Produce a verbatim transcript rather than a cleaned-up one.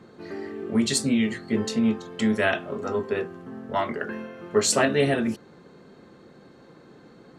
We just needed to continue to do that a little bit longer. We're slightly ahead of the